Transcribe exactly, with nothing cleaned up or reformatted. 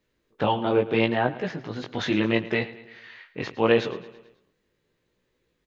usado una V P N antes, entonces posiblemente es por eso.